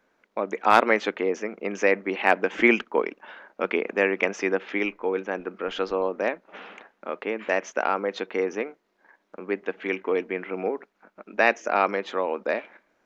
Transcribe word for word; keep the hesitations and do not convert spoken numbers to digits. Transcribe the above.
or the armature casing. Inside we have the field coil. Okay, there you can see the field coils and the brushes over there. Okay, that's the armature casing with the field coil being removed. That's the armature over there.